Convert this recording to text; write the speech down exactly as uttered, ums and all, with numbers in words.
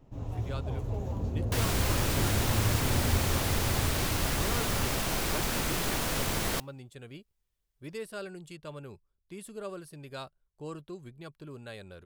ఫిర్యాదులు సంబంధించినవి విదేశాల నుంచి తమను తీసుకురావలసిందిగా కోరుతూ విజ్ఞప్తులు ఉన్నాయన్నారు.